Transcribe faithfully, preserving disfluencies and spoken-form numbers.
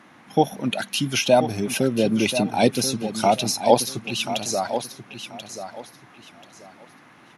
Bruch und aktive Sterbehilfe werden durch den Eid des Hippokrates ausdrücklich untersagt.